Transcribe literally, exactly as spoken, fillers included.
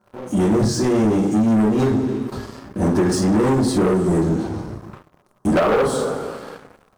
Y en ese ir y venir entre el silencio y, el, y la voz,